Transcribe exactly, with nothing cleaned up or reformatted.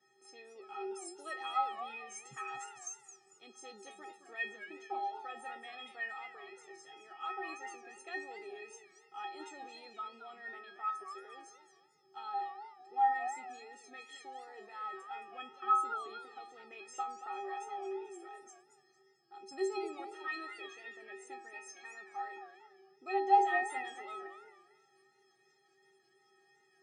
to um, split out these tasks into different threads of control, threads that are managed by your operating system. Your operating system can schedule these uh, interleaved on one or many processors, uh, one or many C P Us, to make sure that um, when possible you can hopefully make some progress on one of these threads. Um, so this may be more time efficient than its synchronous counterpart, but it does add some mental overhead.